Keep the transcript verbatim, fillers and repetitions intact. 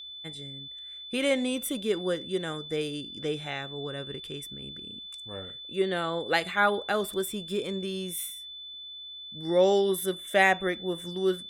Imagine. He didn't need to get what, you know, they they have or whatever the case may be. Right. You know, like how else was he getting these rolls of fabric with Louis